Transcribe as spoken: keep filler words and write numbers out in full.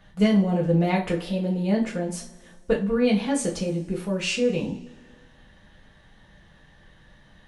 Then one of the magter came in the entrance, but Brian hesitated before shooting.